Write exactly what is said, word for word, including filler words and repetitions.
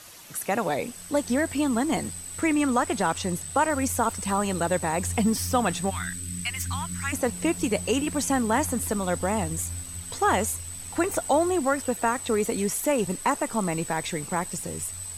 getaway, like European linen, premium luggage options, buttery soft Italian leather bags, and so much more. And it's all priced at fifty to eighty percent less than similar brands. Plus, Quince only works with factories that use safe and ethical manufacturing practices.